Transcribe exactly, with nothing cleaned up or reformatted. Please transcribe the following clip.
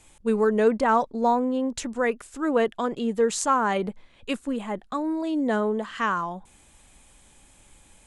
We were no doubt longing to break through it on either side, if we had only known how.